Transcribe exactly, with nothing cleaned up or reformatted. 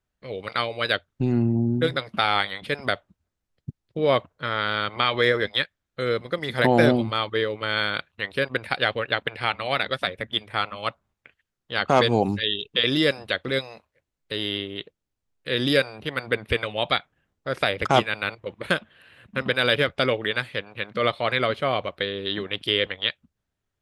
โอ้โหมันเอามาจากอืเรื่องมต่างๆอย่างเช่นแบบพวกอ่ามาเวลอย่างเงี้ยเออมันก็มีคาแรอ๋อคเตอร์ของมาเวลมาอย่างเช่นเป็นทาอยากอยากเป็นธานอสอ่ะก็ใส่สกินธานอสอยากเป็นครับผมไอเอเลี่ยนจากเรื่องไอเอเลี่ยนที่มันเป็นเซโนมอร์ฟอ่ะก็ใส่สกินอันครับนั้นผมว่ามันเป็นอะไรที่แบบตลกดีนะเห็นเห็นตัวละครที่เราชอบแบบไปอยู่ในเกมอย่างเงี้ย